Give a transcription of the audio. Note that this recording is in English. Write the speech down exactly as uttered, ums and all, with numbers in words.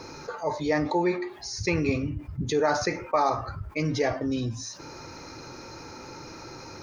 of Yankovic singing Jurassic Park in Japanese.